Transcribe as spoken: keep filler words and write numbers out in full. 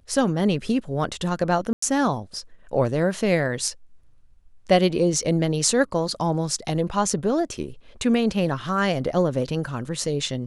So many people want to talk about themselves or their affairs that it is in many circles almost an impossibility to maintain a high and elevating conversation.